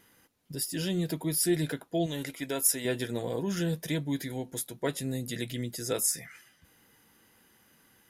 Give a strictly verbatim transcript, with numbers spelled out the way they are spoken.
Достижение такой цели, как полная ликвидация ядерного оружия, требует его поступательной делегитимизации.